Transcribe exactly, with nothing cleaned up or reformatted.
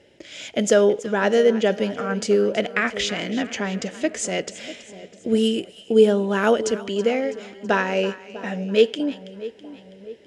And so rather than jumping onto an action of trying to fix it, we we allow it to be there by uh, making